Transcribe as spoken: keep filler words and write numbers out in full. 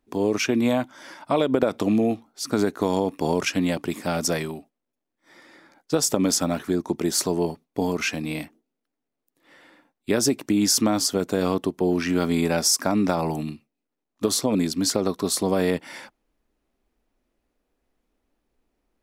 pohoršenia, ale beda tomu, skrze koho pohoršenia prichádzajú. Zastavme sa na chvíľku pri slovo pohoršenie. Jazyk písma svätého tu používa výraz skandálum. Doslovný zmysel tohto slova je